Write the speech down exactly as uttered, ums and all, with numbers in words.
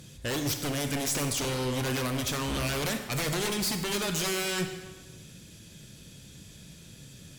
Hej, už to nie je ten Island, čo vyradil Angličanov na Eure. A tak dovolím si povedať, že